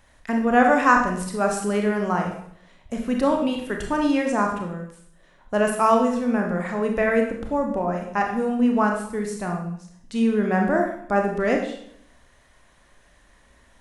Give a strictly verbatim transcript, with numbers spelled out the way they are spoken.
And whatever happens to us later in life, if we don't meet for twenty years afterwards, let us always remember how we buried the poor boy at whom we once threw stones. Do you remember? By the bridge?